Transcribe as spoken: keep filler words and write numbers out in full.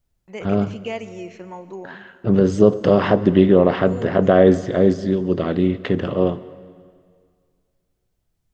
ده كأن في اه جري في الموضوع. بالظبط، اه حد بيجري ورا حد، حد اوف. عايز عايز يقبض عليه كده اه.